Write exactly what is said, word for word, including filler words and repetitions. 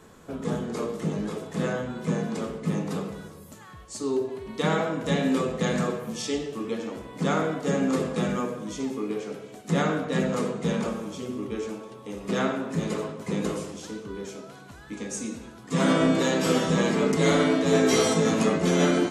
So down, down, up, down, up, you change progression. Down, down, up, down, up, you change progression. Down, down, up, down, up, you change progression. And down, down, up, down, up, you change progression. You can see down, down, up, down, up, down, down, up, down, up, down.